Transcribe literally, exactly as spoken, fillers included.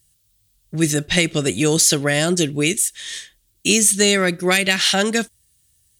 with the people that you're surrounded with? Is there a greater hunger